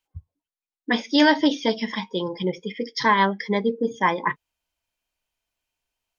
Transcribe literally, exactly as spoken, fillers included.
Mae sgil-effeithiau cyffredin yn cynnwys diffyg trel, cynyddu pwysau ac